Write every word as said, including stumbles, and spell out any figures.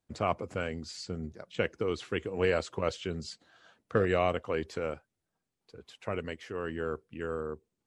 on top of things and yep. check those frequently asked questions periodically to, to to try to make sure you're you're